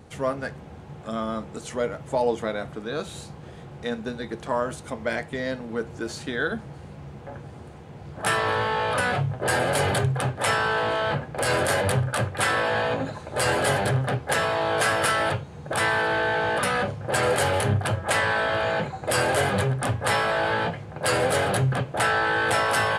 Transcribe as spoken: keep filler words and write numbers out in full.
run that uh, that's right follows right after this, and then the guitars come back in with this here.